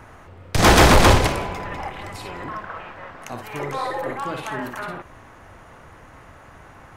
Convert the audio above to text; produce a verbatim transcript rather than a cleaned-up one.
Of course, the question